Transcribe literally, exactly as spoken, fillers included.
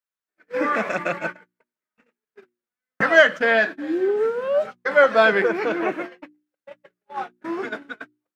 Come here, Ted. Come here, baby.